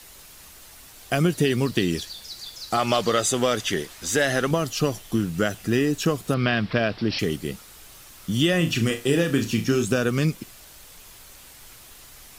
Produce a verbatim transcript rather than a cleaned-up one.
Əmir Teymur deyir, amma burası var ki, zəhrimar çox qüvvətli, çox da mənfəətli şeydir. Yiyən kimi elə bil ki, gözlərimin